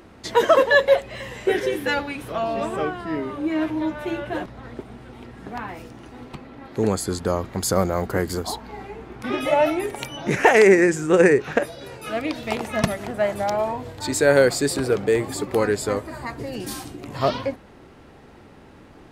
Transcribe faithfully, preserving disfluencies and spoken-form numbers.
She's seven weeks old. She's so cute. Yeah, little teacup. Right. Who wants this dog? I'm selling it on Craigslist. Okay. Yeah, it's lit. Let me FaceTime her because I know. She said her sister's a big supporter, so. Happy. Huh?